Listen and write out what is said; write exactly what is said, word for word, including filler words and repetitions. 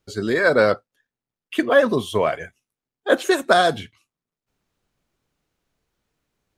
brasileira que não é ilusória, é de verdade.